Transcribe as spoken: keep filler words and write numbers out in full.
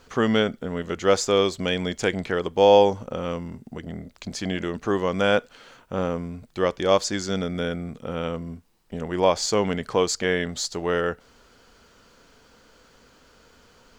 improvement, and we've addressed those, mainly taking care of the ball. Um, we can continue to improve on that um, throughout the offseason. And then, um, you know, we lost so many close games to where